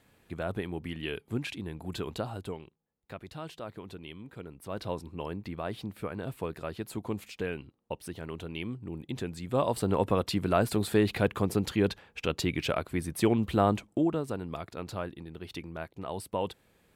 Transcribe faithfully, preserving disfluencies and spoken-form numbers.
Gewerbeimmobilie wünscht Ihnen gute Unterhaltung. Kapitalstarke Unternehmen können zweitausendneun die Weichen für eine erfolgreiche Zukunft stellen. Ob sich ein Unternehmen nun intensiver auf seine operative Leistungsfähigkeit konzentriert, strategische Akquisitionen plant oder seinen Marktanteil in den richtigen Märkten ausbaut,